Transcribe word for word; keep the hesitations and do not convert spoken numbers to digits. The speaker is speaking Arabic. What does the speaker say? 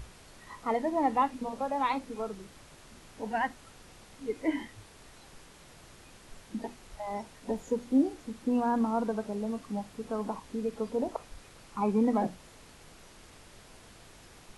على فكره انا بعمل الموضوع ده معاكي برضو، وبعت كتير. آه، بس شفتيني شفتيني وانا النهارده بكلمك ومبسوطه وبحكي لك وكده. عايزين نبقى